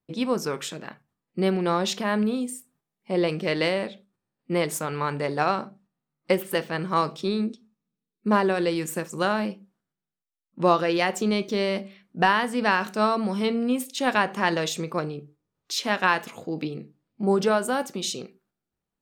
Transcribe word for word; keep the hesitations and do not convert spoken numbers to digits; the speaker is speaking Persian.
بزرگ شدم. نمونه‌اش کم نیست. هلن کلر، نلسون ماندلا، استفن هاکینگ، ملاله یوسفزای. واقعیت اینه که بعضی وقتا مهم نیست چقدر تلاش میکنیم، چقدر خوبین، مجازات میشین.